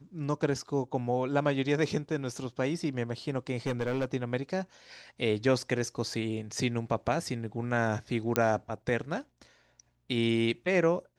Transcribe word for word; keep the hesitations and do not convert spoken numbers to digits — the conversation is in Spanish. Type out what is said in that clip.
no crezco como la mayoría de gente de nuestros países y me imagino que en general Latinoamérica, eh, yo crezco sin, sin un papá, sin ninguna figura paterna. Y, pero